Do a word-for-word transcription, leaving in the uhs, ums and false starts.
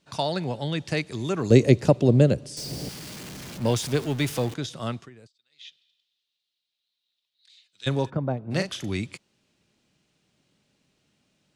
calling will only take literally a couple of minutes. Most of it will be focused on predestination. Then we'll come back next week